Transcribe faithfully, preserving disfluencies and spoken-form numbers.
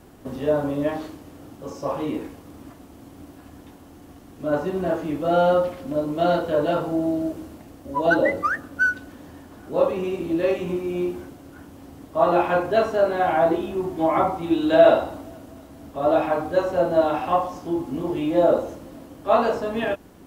الجامع الصحيح. ما زلنا في باب من مات له ولد. وبه إليه قال حدثنا علي بن عبد الله قال حدثنا حفص بن غياث قال سمعت